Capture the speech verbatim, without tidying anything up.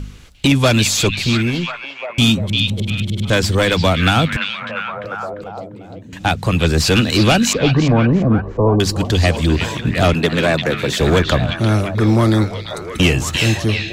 Ivan Sokiri, that's right about now. Uh, conversation. Ivan, uh, good morning. And it's always good to have you on the Miraya Breakfast Show. Welcome. Uh, good morning. Yes. Thank you.